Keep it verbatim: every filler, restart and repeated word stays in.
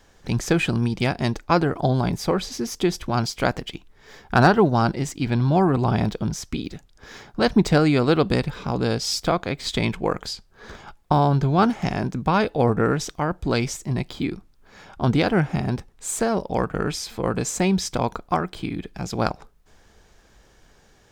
Think social media and other online sources is just one strategy. Another one is even more reliant on speed. Let me tell you a little bit how the stock exchange works. On the one hand, buy orders are placed in a queue. On the other hand, sell orders for the same stock are queued as well.